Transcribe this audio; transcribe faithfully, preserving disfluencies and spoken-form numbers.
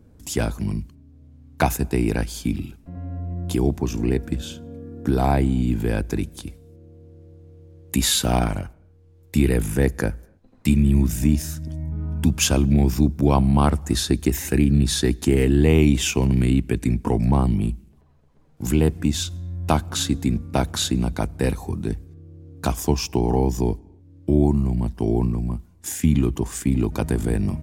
φτιάχνουν, κάθεται η Ραχήλ και όπως βλέπεις πλάι η Βεατρίκη. Τη Σάρα, τη Ρεβέκα, την Ιουδίθ, του ψαλμοδού που αμάρτησε και θρήνησε και ελέησον με είπε την προμάμη, βλέπεις τάξη την τάξη να κατέρχονται, καθώς το ρόδο όνομα το όνομα, φύλλο το φύλλο κατεβαίνω.